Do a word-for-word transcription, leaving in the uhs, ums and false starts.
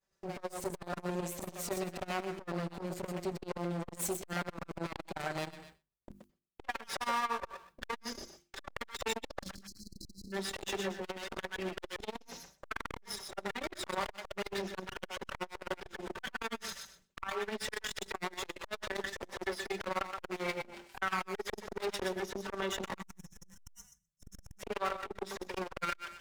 mosse dall'amministrazione Trump nei confronti delle università americane.